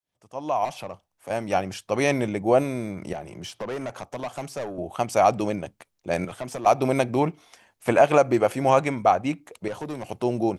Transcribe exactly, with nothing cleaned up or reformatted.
تطلع عشرة، فاهم؟ يعني مش طبيعي ان الاجوان، يعني مش طبيعي انك هتطلع خمسة وخمسة يعدوا منك، لان الخمسة اللي عدوا منك دول في الاغلب بيبقى في مهاجم بعديك بياخدهم يحطهم جون.